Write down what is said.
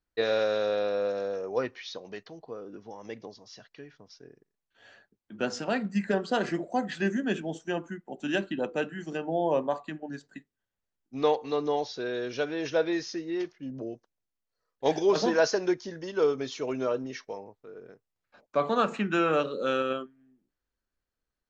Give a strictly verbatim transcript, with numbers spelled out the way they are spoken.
Et, euh, ouais, et puis c'est embêtant, quoi, de voir un mec dans un cercueil. Enfin, c'est. Ben, c'est vrai que dit comme ça, je crois que je l'ai vu, mais je m'en souviens plus, pour te dire qu'il n'a pas dû vraiment euh, marquer mon esprit. Non, non, non, c'est. J'avais, je l'avais essayé, puis bon. En gros, Par c'est contre, la scène de Kill Bill, euh, mais sur une heure et demie, je crois, hein. C'est- par contre, un film de, euh,